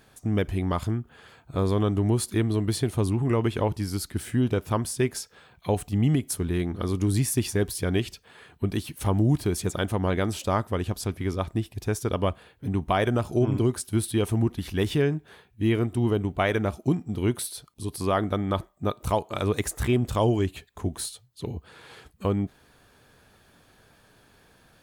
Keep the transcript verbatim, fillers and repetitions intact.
Mapping machen, äh, sondern du musst eben so ein bisschen versuchen, glaube ich, auch dieses Gefühl der Thumbsticks auf die Mimik zu legen. Also du siehst dich selbst ja nicht und ich vermute es jetzt einfach mal ganz stark, weil ich habe es halt wie gesagt nicht getestet, aber wenn du beide nach oben mhm. drückst, wirst du ja vermutlich lächeln, während du, wenn du beide nach unten drückst, sozusagen dann nach, nach trau- also extrem traurig guckst. So. Und